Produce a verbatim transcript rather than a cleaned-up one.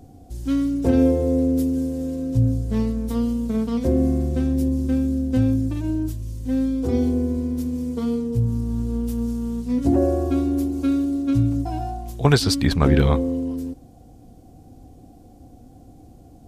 Und es ist diesmal wieder